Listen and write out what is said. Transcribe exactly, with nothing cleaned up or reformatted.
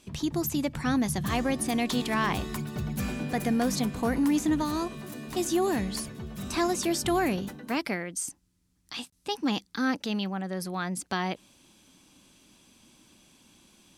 People see the promise of hybrid Synergy Drive. But the most important reason of all is yours. Tell us your story. Records. I think my aunt gave me one of those once, but